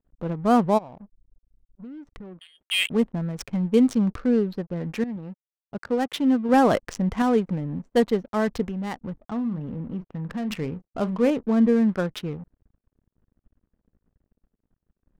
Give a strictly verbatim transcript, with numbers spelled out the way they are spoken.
But above all, these pilgrims with them as convincing proofs of their journey a collection of relics and talismans, such as are to be met with only in Eastern countries, of great wonder and virtue.